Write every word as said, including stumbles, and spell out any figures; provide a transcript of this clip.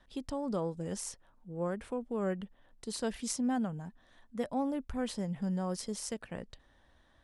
He told all this, word for word, to Sophisimedona, the only person who knows his secret.